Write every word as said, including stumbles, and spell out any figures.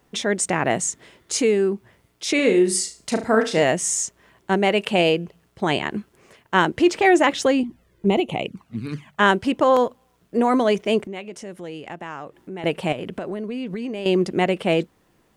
insured status to choose to purchase a Medicaid plan. Um, Peach Care is actually Medicaid. Mm-hmm. Um, people normally think negatively about Medicaid, but when we renamed Medicaid